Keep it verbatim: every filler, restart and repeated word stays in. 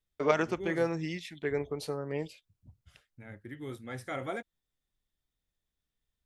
Agora É eu tô perigoso. pegando ritmo, pegando condicionamento. Não, é perigoso. Mas, cara, vale a